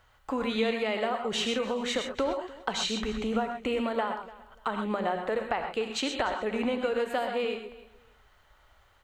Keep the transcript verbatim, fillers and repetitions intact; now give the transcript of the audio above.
Courier यायला उशीर होऊ शकतो अशी भीती वाटते मला, आणि मला तर पॅकेजची तातडीने गरज आहे.